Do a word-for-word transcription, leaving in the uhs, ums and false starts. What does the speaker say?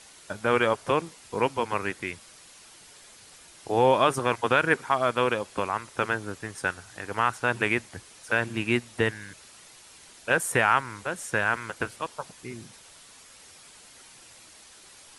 دوري ابطال اوروبا مرتين، وهو اصغر مدرب حقق دوري ابطال، عنده ثمانية وثلاثين سنة. يا جماعة سهل جدا، سهل جدا. بس يا عم، بس يا عم، انت بتفكر في ايه؟